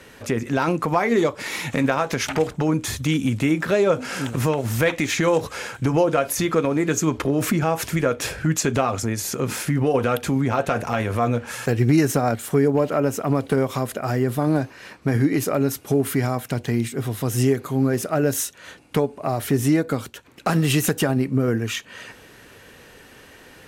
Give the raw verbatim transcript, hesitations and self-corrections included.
Langweilig. Und da hat der Sportbund die Idee gekriegt, wo wette ich ja, du war das sicher noch nicht so profihaft, wie das heute da ist. Wie war das, wie hat das angefangen? Ja, wie gesagt, früher war alles amateurhaft angefangen, aber heute ist alles profihaft, das heißt, über Versicherungen ist alles top versichert. Anders ist das ja nicht möglich.